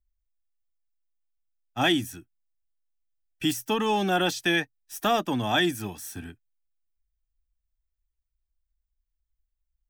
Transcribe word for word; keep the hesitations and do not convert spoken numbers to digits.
合図。ピストルを鳴らしてスタートの合図をする。